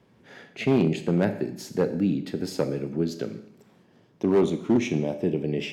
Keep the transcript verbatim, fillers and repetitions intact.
Change the methods that lead to the summit of wisdom. The Rosicrucian method of initiation